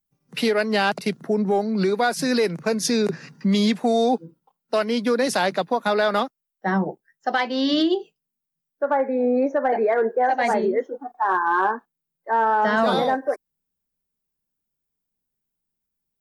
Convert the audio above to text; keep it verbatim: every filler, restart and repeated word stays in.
พี่รัญญาทิพย์ภูลวงศ์หรือว่าชื่อเล่นเพิ่นชื่อหมีภูตอนนี้อยู่ในสายกับพวกเขาแล้วเนาะเจ้าสบายดีสบายดีสบายดีไอ้อุ่นแก้วสบายดีด้วยสุภาษาเอ่อแนะนำตัว